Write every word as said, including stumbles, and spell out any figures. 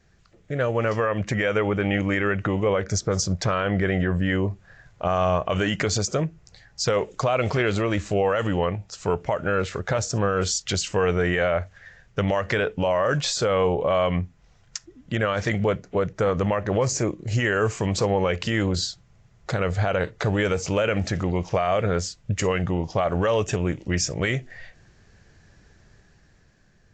You know, whenever I'm together with a new leader at Google, I like to spend some time getting your view uh, of the ecosystem. So Cloud and Clear is really for everyone. It's for partners, for customers, just for the uh, the market at large. So, um, you know, I think what, what the, the market wants to hear from someone like you who's kind of had a career that's led him to Google Cloud and has joined Google Cloud relatively recently,